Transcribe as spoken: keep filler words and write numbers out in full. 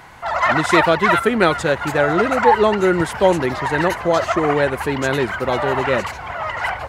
And you see, if I do the female turkey, they're a little bit longer in responding because they're not quite sure where the female is, but I'll do it again.